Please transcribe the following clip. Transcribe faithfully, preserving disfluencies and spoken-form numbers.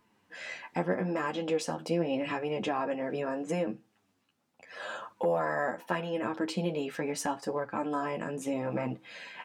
ever imagined yourself doing and having a job interview on Zoom? Or finding an opportunity for yourself to work online on Zoom and